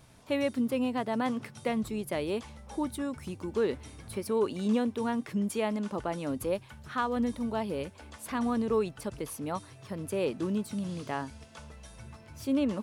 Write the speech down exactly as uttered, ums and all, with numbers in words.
해외 분쟁에 가담한 극단주의자의 호주 귀국을 최소 이 년 동안 금지하는 법안이 어제 하원을 통과해 상원으로 이첩됐으며 현재 논의 중입니다. 신임